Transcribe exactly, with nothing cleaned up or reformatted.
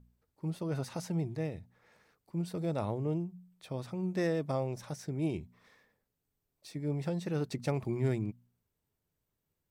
꿈속에서 사슴인데 꿈속에 나오는 저 상대방 사슴이 지금 현실에서 직장 동료인